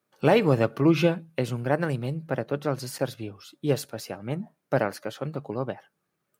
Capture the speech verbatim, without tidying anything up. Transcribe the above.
L'aigua de pluja és un gran aliment per a tots els éssers vius i especialment per als que són de color verd.